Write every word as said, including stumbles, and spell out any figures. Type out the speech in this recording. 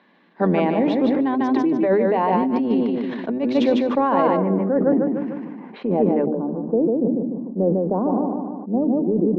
Her manners were pronounced to be very bad indeed, a mixture of pride and impertinence. She had no conversation, no style, no beauty.